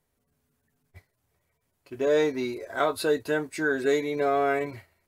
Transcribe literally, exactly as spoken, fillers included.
Today the outside temperature is eighty-nine.